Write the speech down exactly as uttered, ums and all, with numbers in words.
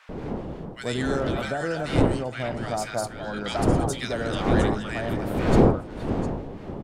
Whether you're a veteran of the annual planning process or you're about to put together an operating plan with